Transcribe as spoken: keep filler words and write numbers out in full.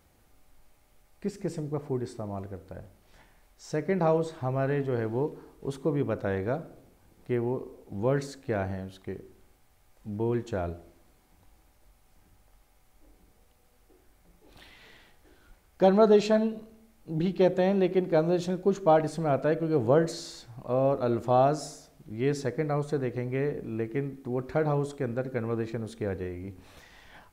किस किस्म का फूड इस्तेमाल करता है। सेकंड हाउस हमारे जो है वो उसको भी बताएगा कि वो वर्ड्स क्या हैं, उसके बोलचाल। कन्वर्सेशन भी कहते हैं, लेकिन कन्वर्सेशन कुछ पार्ट इसमें आता है क्योंकि वर्ड्स और अल्फाज ये सेकंड हाउस से देखेंगे, लेकिन वो थर्ड हाउस के अंदर कन्वर्सेशन उसकी आ जाएगी।